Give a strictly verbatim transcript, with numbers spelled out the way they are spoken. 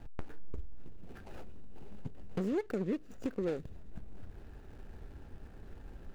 Звук как бьется стекло.